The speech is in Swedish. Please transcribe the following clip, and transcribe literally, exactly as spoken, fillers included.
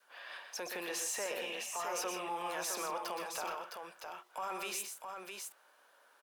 som kunde se, och han såg många små tomtar, och han visste, och han visste